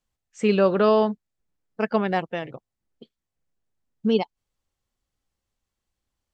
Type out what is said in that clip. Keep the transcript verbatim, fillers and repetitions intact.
si logro recomendarte algo. Mira,